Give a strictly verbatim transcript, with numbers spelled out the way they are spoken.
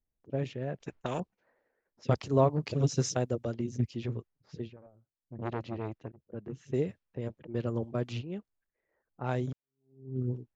trajeto e tal. Só que logo que você sai da baliza que já- você já vira à direita ali para descer, tem a primeira lombadinha. Aí